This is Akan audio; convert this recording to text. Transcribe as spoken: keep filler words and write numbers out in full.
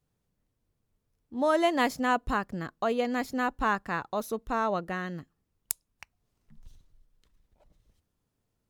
Mole National Park na ɔyɛ national park a ɔso paa wɔ Ghana.